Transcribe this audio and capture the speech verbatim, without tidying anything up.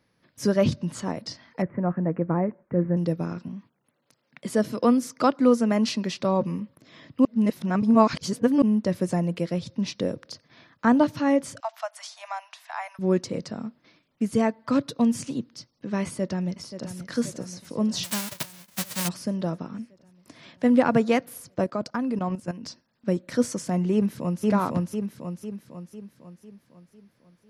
zur rechten Zeit, als wir noch in der Gewalt der Sünde waren, ist er für uns gottlose Menschen gestorben, nur der für seine Gerechten stirbt. Andernfalls opfert sich jemand für einen Wohltäter. Wie sehr Gott uns liebt, beweist er damit, dass Christus für uns starb, als wir noch Sünder waren. Wenn wir aber jetzt bei Gott angenommen sind, weil Christus sein Leben für uns gab, und Leben für uns, Leben für uns, Leben für uns, Leben für uns, Leben für uns,